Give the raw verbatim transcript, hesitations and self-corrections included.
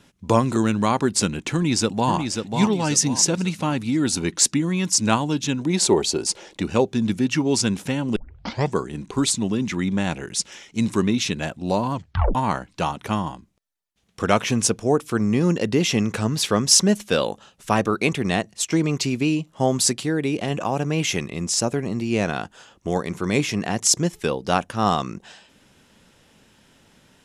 Bunger and Robertson, attorneys at law, attorneys at law utilizing seventy-five years of experience, knowledge, and resources to help individuals and families recover in personal injury matters. Information at law r dot com. Production support for Noon Edition comes from Smithville, fiber internet, streaming T V, home security, and automation in southern Indiana. More information at smithville dot com.